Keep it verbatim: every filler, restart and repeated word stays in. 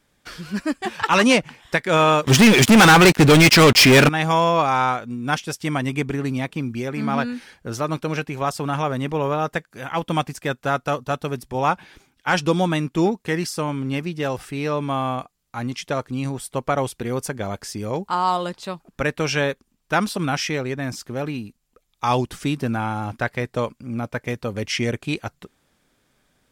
Ale nie, tak uh, vždy, vždy ma navliekli do niečoho čierneho a našťastie ma negebrili nejakým bielým, mm-hmm. ale vzhľadom k tomu, že tých vlasov na hlave nebolo veľa, tak automaticky tá, tá, táto vec bola. Až do momentu, kedy som nevidel film a nečítal knihu Stoparov sprievodca galaxiou. Ale čo? Pretože tam som našiel jeden skvelý outfit na takéto, na takéto večierky a to,